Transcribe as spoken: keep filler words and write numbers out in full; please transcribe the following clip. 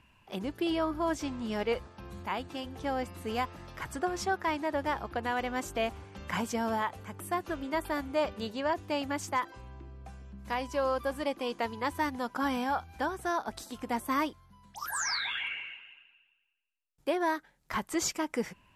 エヌピーよん 法人による体験教室や活動紹介などが行われまして、会場はたくさんの皆さんで賑わっていました。会場を訪れていた皆さんの声をどうぞお聞きください。では、葛飾区